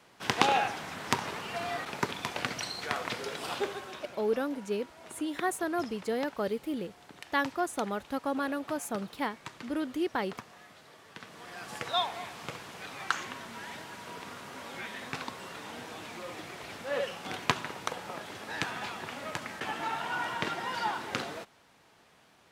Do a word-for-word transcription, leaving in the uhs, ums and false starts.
ଔରଙ୍ଗଜେବ ସିଂହାସନ ବିଜୟ କରିଥିଲେ ତାଙ୍କ ସମର୍ଥକମାନଙ୍କ ସଂଖ୍ୟା ବୃଦ୍ଧି ପାଇ